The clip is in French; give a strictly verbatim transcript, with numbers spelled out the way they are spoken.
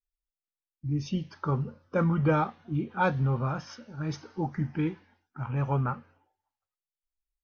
Des sites comme Tamuda et Ad Novas restent occupés par les Romains.